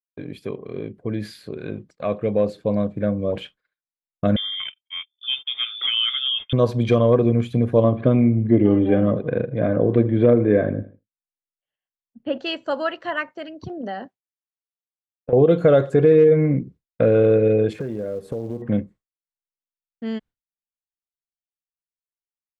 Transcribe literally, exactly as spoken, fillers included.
işte e, polis e, akrabası falan filan var. Hani nasıl bir canavara dönüştüğünü falan filan görüyoruz Evet. yani. E, yani o da güzeldi yani. Peki favori karakterin kimdi? Favori karakterim e, şey ya Saul Goodman. Hımm.